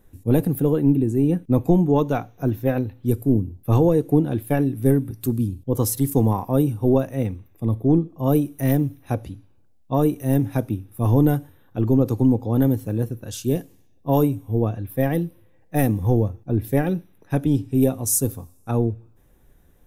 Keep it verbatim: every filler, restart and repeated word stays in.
ولكن في اللغة الإنجليزية نقوم بوضع الفعل يكون، فهو يكون الفعل verb to be وتصريفه مع I هو am، فنقول I am happy. I am happy، فهنا الجملة تكون مكونة من ثلاثة أشياء. I هو الفاعل، am هو الفعل، happy هي الصفة أو